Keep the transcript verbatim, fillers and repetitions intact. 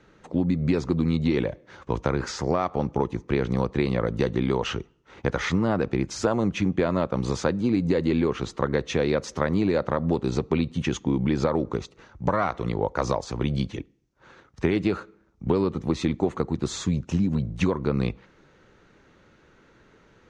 В клубе без году неделя. Во-вторых, слаб он против прежнего тренера, дяди Леши. Это ж надо, перед самым чемпионатом засадили дяди Леши Строгача и отстранили от работы за политическую близорукость. Брат у него оказался вредитель. В-третьих, был этот Васильков какой-то суетливый, дерганый.